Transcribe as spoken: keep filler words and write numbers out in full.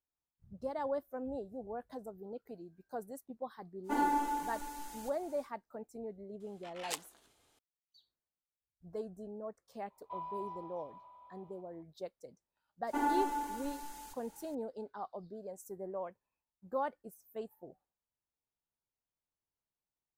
get away from me, you workers of iniquity, because these people had believed. But when they had continued living their lives, they did not care to obey the Lord, and they were rejected. But if we continue in our obedience to the Lord, God is faithful.